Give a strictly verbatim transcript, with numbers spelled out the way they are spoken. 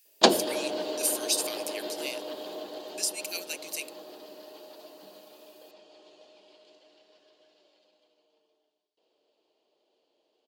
Three, the first five-year plan. This week, I would like to take...